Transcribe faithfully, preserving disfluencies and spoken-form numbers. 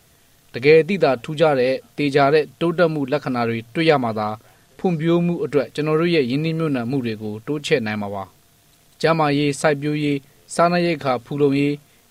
တကယ်သိတာထူးခြားတဲ့တေချာတဲ့တိုးတက်မှုလက္ခဏာတွေတွေ့ရမှာသာဖွံ့ဖြိုးမှုအတွက်ကျွန်တော်တို့ရဲ့ယင်းနှိမ့်ညွတ်မှုတွေကိုတိုးချဲ့နိုင်မှာပါကျန်းမာရေးစိုက်ပျိုးရေးစားနပ်ရိက္ခာဖူလုံရေး